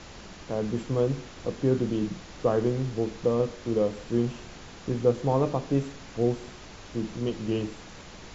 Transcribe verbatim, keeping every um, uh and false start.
establishment appear to be driving voter to the fringe with the smaller parties poised to make gains